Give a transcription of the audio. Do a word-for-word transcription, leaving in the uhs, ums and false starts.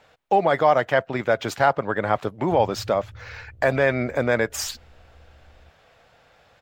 oh my God, I can't believe that just happened. We're going to have to move all this stuff. And then, and then it's,